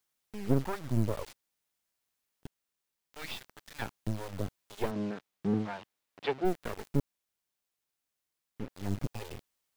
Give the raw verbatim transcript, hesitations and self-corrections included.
ꯖꯒꯣꯏꯒꯨꯝꯕ ꯑꯩꯉꯣꯟꯗ ꯌꯥꯝꯅ ꯅꯨꯡꯉꯥꯏ ꯖꯒꯣꯏ ꯁꯥꯕ ꯌꯥꯝ ꯍꯩ